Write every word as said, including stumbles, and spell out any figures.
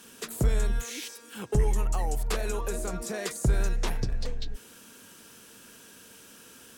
Finn, pst, Ohren auf, Dello ist am Texten.